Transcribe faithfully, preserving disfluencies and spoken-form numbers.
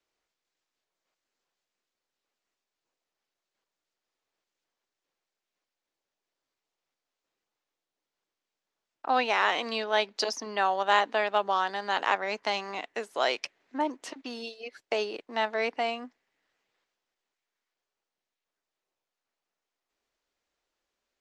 Oh yeah, and you like just know that they're the one and that everything is like meant to be fate and everything.